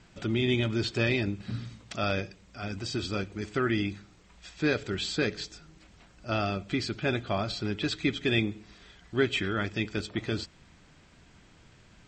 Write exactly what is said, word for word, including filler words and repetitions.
The meaning of this day, and uh, uh, this is like the thirty-fifth or sixth uh, Feast of Pentecost, and it just keeps getting richer. I think that's because